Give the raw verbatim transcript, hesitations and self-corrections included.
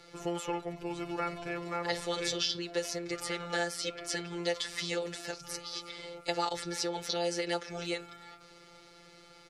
Alfonso schrieb es im Dezember siebzehnhundertvierundvierzig. Er war auf Missionsreise in Apulien.